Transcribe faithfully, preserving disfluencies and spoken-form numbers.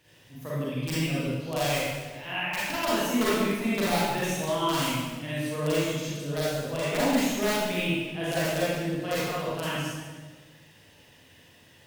from the beginning of the play. And I, I kind of want to see what you think about this line and its relationship to the rest of the play. It only struck me as I read through the play a couple of times.